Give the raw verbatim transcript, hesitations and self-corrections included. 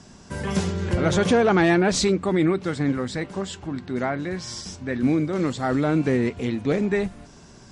A las ocho de la mañana, cinco minutos, en los ecos culturales del mundo nos hablan de El Duende